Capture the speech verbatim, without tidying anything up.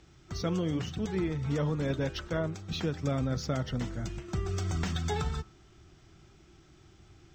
Са мною ў студыі ягоная дачка Святлана Сачанка.